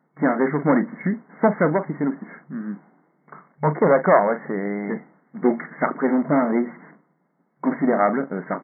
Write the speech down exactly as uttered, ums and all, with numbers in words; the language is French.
qu'il y a un réchauffement des tissus sans savoir si c'est nocif. Mmh. Ok, d'accord, ouais, c'est... Donc ça représente un risque considérable, euh, ça